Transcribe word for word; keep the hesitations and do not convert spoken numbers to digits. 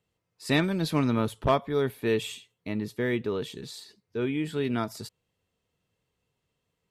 Salmon is one of the most popular fish and is very delicious, though usually not sustainable.